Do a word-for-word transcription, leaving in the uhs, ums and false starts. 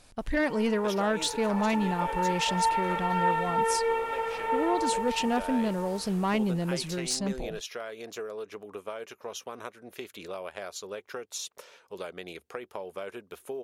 Apparently there were large-scale mining operations carried on there once. The world is rich enough in minerals, and mining them is very simple. eighteen million Australians are eligible to vote across one hundred fifty lower house electorates, although many have pre-poll voted before